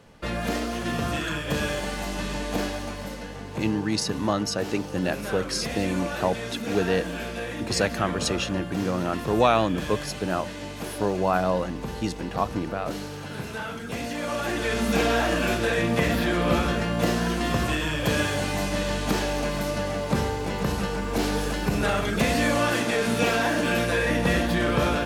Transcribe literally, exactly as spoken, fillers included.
In recent months, I think the Netflix thing helped with it because that conversation had been going on for a while and the book's been out for a while and he's been talking about.